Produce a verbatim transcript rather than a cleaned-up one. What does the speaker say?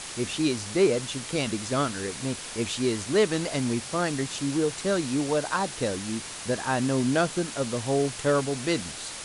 If she is dead, she can't exonerate me. If she is living and we find her, she will tell you what I tell you, that I know nothing of the whole terrible business.